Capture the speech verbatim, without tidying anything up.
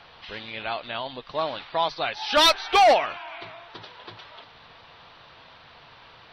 Bringing it out now, McClellan. Cross ice. Shot, score!